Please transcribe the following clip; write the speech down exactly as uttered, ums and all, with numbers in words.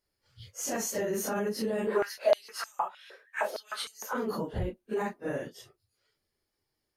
Sester decided to learn how to play guitar after watching his uncle play Blackbird.